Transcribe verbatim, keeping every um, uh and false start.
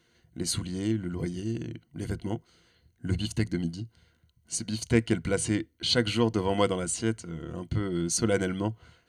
Les souliers, le loyer, les vêtements, le beefsteak de midi. Ce beefsteak qu'elle plaçait chaque jour devant moi dans l'assiette, euh, un peu solennellement,